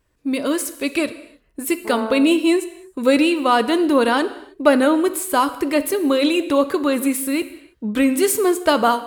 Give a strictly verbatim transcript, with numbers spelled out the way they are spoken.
مےٚ ٲس فکر ز کمپنی ہنٛز ؤری وادن دوران بنٲومٕژ ساخت گژھ مٲلی دوکھٕ بٲزی سۭتۍ برٛنزس منٛز تباہ۔